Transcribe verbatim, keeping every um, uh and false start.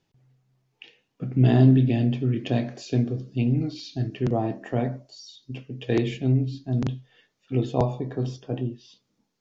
But men began to reject simple things, and to write tracts, interpretations, and philosophical studies.